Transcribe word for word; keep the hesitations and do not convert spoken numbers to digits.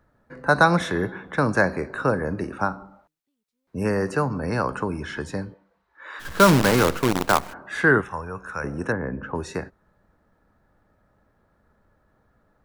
他当时正在给客人理发，也就没有注意时间，更没有注意到是否有可疑的人出现。